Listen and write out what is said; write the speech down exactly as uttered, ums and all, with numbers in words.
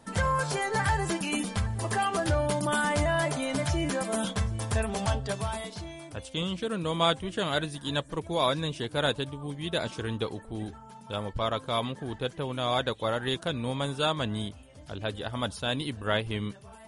Tushe na arziki, mu kama noma yaƙi na ci gaba, kar mu manta baya shi. A cikin shirin noma tushen arziki na farko a wannan shekara ta dubu biyu da ashirin da uku, za mu fara kawo muku tattaunawa da ƙwararre kan noman zamani, Alhaji Ahmad Sani Ibrahim,